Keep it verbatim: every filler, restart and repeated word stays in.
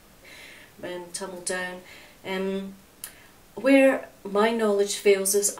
um, tumbled down. Um, where my knowledge fails is